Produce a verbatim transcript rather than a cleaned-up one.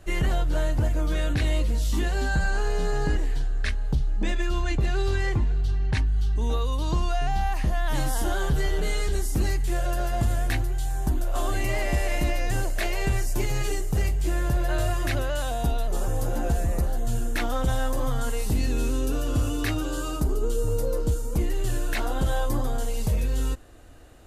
it up like, like a real nigga should. Baby, when we do it, whoa, there's something in this liquor. Oh yeah, air's getting thicker. All I want is you. All I want is you.